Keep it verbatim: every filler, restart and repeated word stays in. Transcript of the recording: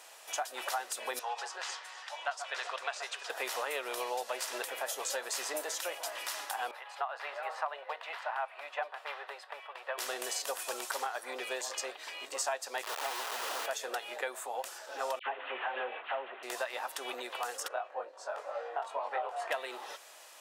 attract new clients and win more business. That's been a good message for the people here who are all based in the professional services industry. Um, it's not as easy as selling widgets. I have huge empathy with these people. You don't learn this stuff when you come out of university. You decide to make a profession that you go for. No one actually kind of tells you that you have to win new clients at that point. So that's what I've been upskilling